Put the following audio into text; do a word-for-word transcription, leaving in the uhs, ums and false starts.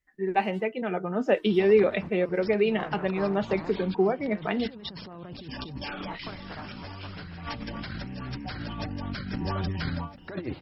la gente aquí no la conoce. Y yo digo, es que yo creo que Dina ha tenido más éxito en Cuba que en España.